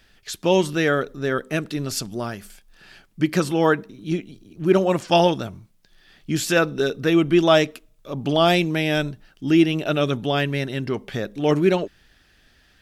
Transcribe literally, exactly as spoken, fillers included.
Expose their, their emptiness of life. Because, Lord, you, we don't want to follow them. You said that they would be like a blind man leading another blind man into a pit. Lord, we don't